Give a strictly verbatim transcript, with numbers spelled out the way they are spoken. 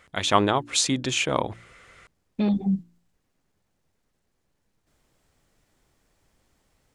I shall now proceed to show. Mhm.